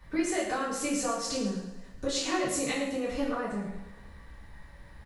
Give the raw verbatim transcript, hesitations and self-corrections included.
Breeze had gone to see Celestina, but she hadn't seen anything of him either.